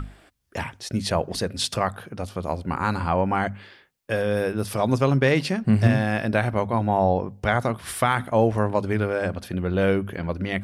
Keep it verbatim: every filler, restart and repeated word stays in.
ja, het is niet zo ontzettend strak dat we het altijd maar aanhouden, maar uh, dat verandert wel een beetje. Mm-hmm. Uh, en daar hebben we ook allemaal, praten ook vaak over, wat willen we, wat vinden we leuk en wat merken